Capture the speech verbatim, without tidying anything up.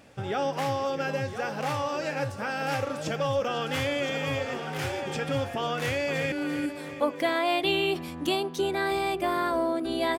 یا آمد زهرای اطهر چه بارانی چه طوفانیおかえり元気な笑顔似合